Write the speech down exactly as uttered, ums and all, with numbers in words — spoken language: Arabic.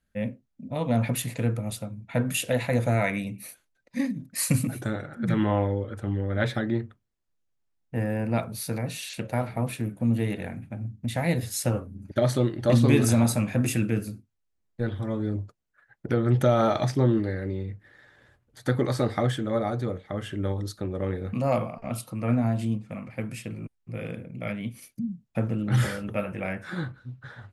إيه؟ اه ما بحبش الكريب مثلا، ما بحبش اي حاجه فيها عجين. انت طب ما هو طب ما هو العيش عجين. آه لا، بس العيش بتاع الحواوشي بيكون غير يعني، فاهم؟ مش عارف السبب. انت اصلا انت البيتزا اصلا مثلا ما بحبش البيتزا. يا نهار ابيض. طب انت اصلا يعني بتاكل اصلا الحواوشي اللي هو العادي ولا الحواوشي اللي هو الاسكندراني ده؟ لا اسكندراني عجين، فانا ما بحبش ال- العجين. بحب ال- البلدي العادي.